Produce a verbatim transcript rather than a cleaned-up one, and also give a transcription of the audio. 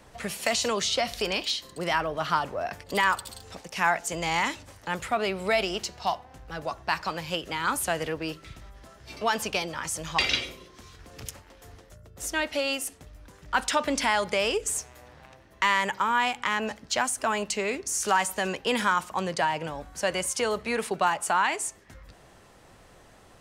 Professional chef finish without all the hard work. Now, pop the carrots in there. And I'm probably ready to pop my wok back on the heat now so that it'll be, once again, nice and hot. Snow peas. I've top and tailed these, and I am just going to slice them in half on the diagonal. So they're still a beautiful bite size.